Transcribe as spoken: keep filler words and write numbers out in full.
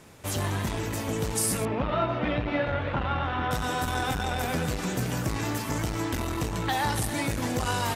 So open your heart, ask me why.